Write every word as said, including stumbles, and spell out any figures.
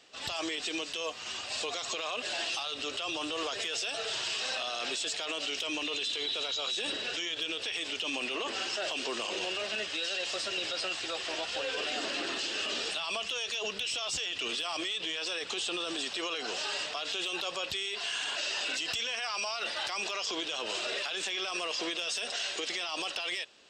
আমি ইতিমধ্যে প্রকাশ করা হল আর দুটা মণ্ডল বাকি আছে বিশেষ কারণত দুটা মণ্ডল স্থগিত রাখা হয়েছে দুই দিনতে সেই দুটা মণ্ডল সম্পূর্ণ হল মণ্ডলখানি দুই হাজার একৈশ নির্বাচন কিবা প্রভাব পড়ব না আমার তো এক উদ্দেশ্য আছে এইটো যে আমি দুই হাজার একৈশ চনত আমি জিতিব লাগিব ভারতীয় জনতা পার্টি জিতিলেহে আমার কাম করা সুবিধা হব হারি থাকিলে আমার অসুবিধা আছে গতিকে আমার টার্গেট